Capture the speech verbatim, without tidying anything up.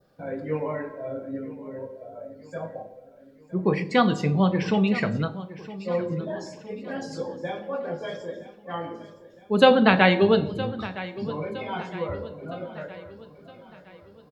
呃 your 呃 your 呃 cell phone。如果是这样的情况，这说明什么呢？我再问大家一个问题。我再问大家一个问题。